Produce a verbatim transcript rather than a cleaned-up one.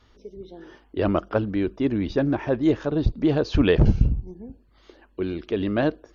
يا ما قلبي يطير ويجنح هذه خرجت بها سلاف، والكلمات